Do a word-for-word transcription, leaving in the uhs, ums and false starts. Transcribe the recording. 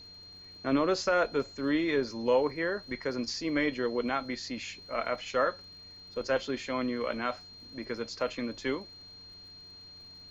Now notice that the three is low here, because in C major it would not be C sh uh, F sharp, so it's actually showing you an F because it's touching the two.